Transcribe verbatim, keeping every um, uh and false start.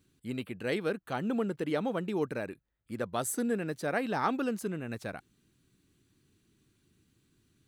இன்னிக்கு டிரைவர் கண்ணு மண்ணு தெரியாம வண்டி ஓட்டுறாரு. இத பஸ்ஸுனு நினைச்சாரா இல்ல ஆம்புலன்ஸ்னு நினைச்சாரா?